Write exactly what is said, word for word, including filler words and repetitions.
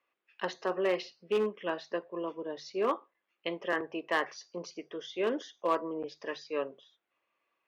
Estableix vincles de col·laboració entre entitats, institucions o administracions.